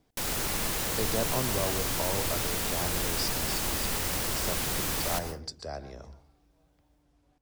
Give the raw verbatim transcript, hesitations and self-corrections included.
They get on well with all other Danio species, except for the giant danio.